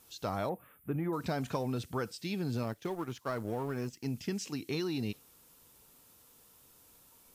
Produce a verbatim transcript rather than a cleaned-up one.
style. The New York Times columnist Bret Stephens in October described Warren as intensely alienating